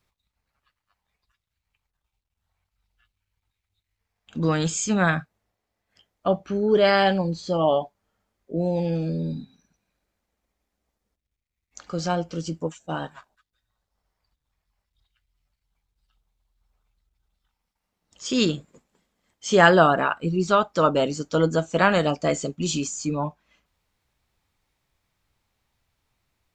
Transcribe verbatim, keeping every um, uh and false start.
Buonissime. Oppure, non so, un... cos'altro si può fare? Sì, sì, allora, il risotto, vabbè, il risotto allo zafferano in realtà è semplicissimo.